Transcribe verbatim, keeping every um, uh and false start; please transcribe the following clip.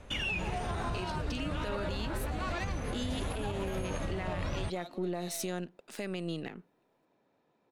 el clítoris y eh, la eyaculación femenina.